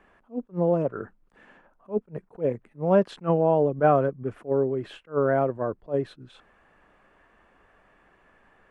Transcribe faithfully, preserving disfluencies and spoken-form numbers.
open the letter. Open it quick and let's know all about it before we stir out of our places.